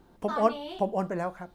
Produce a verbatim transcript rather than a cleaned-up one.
ผมโอนผมโอนไปแล้วครับ